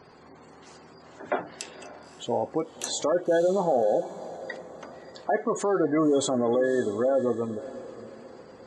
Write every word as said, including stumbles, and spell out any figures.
So I'll put start that in the hole. I prefer to do this on the lathe rather than the